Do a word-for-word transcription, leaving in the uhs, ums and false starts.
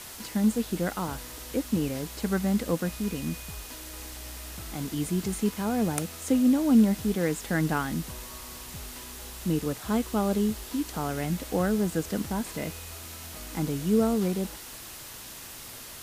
turns the heater off, if needed, to prevent overheating. An easy-to-see power light so you know when your heater is turned on. Made with high-quality, heat-tolerant, or resistant plastic, and a U L rated